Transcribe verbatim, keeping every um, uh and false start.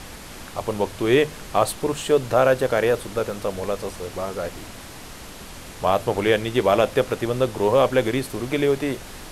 आपण बघतोय अस्पृश्योद्धाराच्या कार्यात सुद्धा त्यांचा मोलाचा सहभाग आहे. महात्मा फुले यांनी जी बालहत्या प्रतिबंधक गृह आपल्या घरी सुरू केली होती